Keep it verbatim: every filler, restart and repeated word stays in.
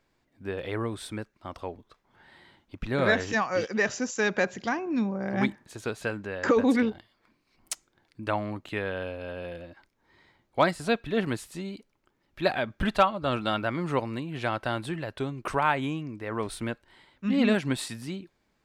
de Aerosmith, entre autres. Et puis là, Version, euh, euh, versus euh, Patsy Cline ou euh... Oui, c'est ça, celle de cool. Patsy Cline. Donc, euh... ouais, c'est ça. Puis là, je me suis dit... Puis là, plus tard, dans, dans la même journée, j'ai entendu la tune Crying d'Aerosmith. Puis mm-hmm. là, je me suis dit,